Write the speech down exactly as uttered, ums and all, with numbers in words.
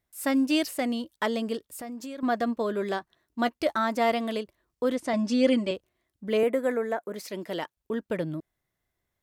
സഞ്ജീർ സനി അല്ലെങ്കിൽ സഞ്ജീർ മതം പോലുള്ള മറ്റ് ആചാരങ്ങളിൽ ഒരു സഞ്ജീറിന്റെ (ബ്ലേഡുകളുള്ള ഒരു ശൃംഖല) ഉൾപ്പെടുന്നു.